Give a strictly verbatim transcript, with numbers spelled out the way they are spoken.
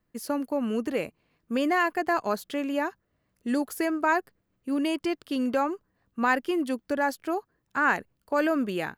ᱫᱤᱥᱚᱢ ᱠᱚ ᱢᱩᱫᱽᱨᱮ ᱢᱮᱱᱟᱜ ᱟᱠᱟᱫᱟ ᱚᱥᱴᱨᱮᱞᱤᱭᱟ, ᱞᱩᱠᱥᱮᱢᱵᱟᱨᱜ, ᱤᱭᱩᱱᱟᱭᱴᱮᱰ ᱠᱤᱸᱜᱰᱚᱢ, ᱢᱟᱨᱠᱤᱱ ᱡᱩᱠᱛᱚᱨᱟᱥᱴᱨᱚ ᱟᱨ ᱠᱚᱞᱚᱢᱵᱤᱭᱟ ᱾